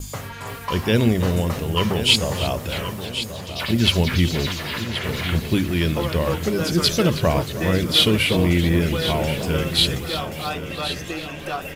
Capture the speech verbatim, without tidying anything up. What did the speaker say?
Like, they don't even want the liberal stuff out there. They just want people completely in the dark. But it's, it's been a problem, right? Social media and politics. And